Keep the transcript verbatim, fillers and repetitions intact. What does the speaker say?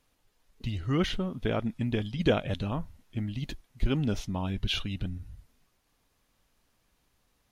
Die Hirsche werden in der Lieder-Edda im Lied Grímnir-Mál beschrieben.